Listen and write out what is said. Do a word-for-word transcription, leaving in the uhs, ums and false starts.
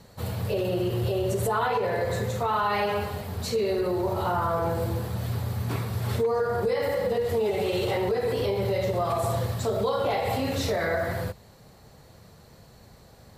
a, a desire to try to um, work with the community and with the individuals to look at future